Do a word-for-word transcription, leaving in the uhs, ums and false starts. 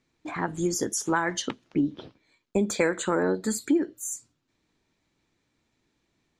have used its large hooked beak in territorial disputes.